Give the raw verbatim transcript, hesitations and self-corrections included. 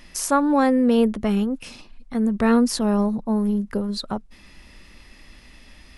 Someone made the bank, and the brown soil only goes up.